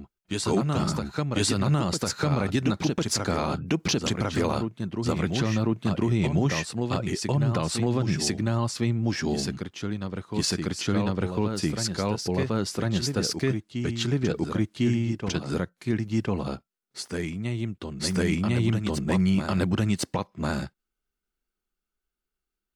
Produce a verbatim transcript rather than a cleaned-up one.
že se Koukám, na nás ta chamra, že se na nás ta chamra jedna kupecká dobře připravila. Zavrčel na rudně druhý muž a i on dal smluvený signál svým mužům. Ti se krčili na vrcholcích skal po levé straně stezky, pečlivě ukrytí před zraky lidí dole. Stejně jim to není, Stejně jim to není a nebude nic platné.